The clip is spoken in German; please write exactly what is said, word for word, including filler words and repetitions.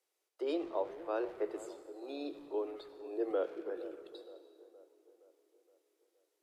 Den Aufprall hätte sie nie und nimmer überlebt.